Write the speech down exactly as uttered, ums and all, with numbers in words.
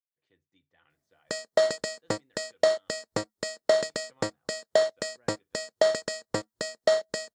kids deep down inside. Doesn't mean they're good. Come on now.